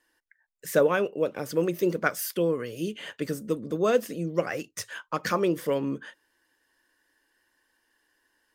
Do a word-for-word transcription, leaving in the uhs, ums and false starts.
So I want us when we think about story, because the the words that you write are coming from